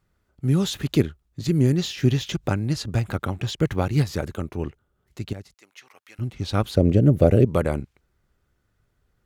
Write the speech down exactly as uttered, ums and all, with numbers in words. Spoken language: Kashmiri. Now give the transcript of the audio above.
مےٚ ٲس فکر ز میٲنس شُرس چھ پننس بینک اکاونٹس پیٹھ واریاہ زیادٕ کنٹرول تکیاز تم چھ رۄپین ہند حساب سمجنہٕ ورٲے بڑان۔